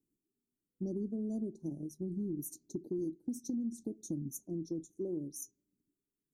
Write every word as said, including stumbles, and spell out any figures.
Medieval letter tiles were used to create Christian inscriptions on church floors.